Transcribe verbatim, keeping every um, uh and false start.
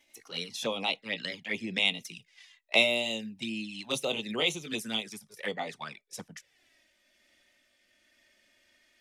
basically showing like their, their, their humanity. And the what's the other thing? The racism is non-existent because everybody's white except for.